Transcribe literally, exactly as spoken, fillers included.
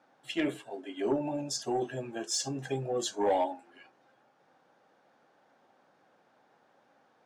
Fearful, the omens told him that something was wrong.